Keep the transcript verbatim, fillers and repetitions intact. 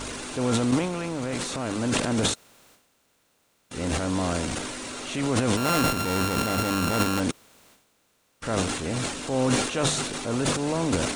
There was a mingling of excitement and a in her mind. She would have liked to go with that embodiment of neutrality for just a little longer.